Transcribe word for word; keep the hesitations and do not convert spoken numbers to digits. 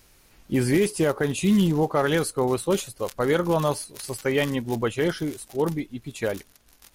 Известие о кончине его королевского высочества повергло нас в состояние глубочайшей скорби и печали.